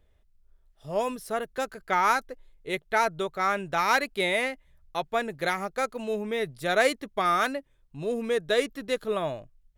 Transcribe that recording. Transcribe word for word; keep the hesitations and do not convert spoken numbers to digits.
हम सड़कक कात एकटा दोकानदारकेँ अपन ग्राहकक मुँहमे जरैत पान मुँहमे दैत देखलहुँ।